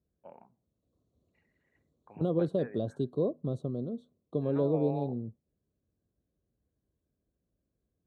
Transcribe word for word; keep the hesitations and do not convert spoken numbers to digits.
o como ¿Una bolsa de parte de la plástico, más o menos? Como luego No. vienen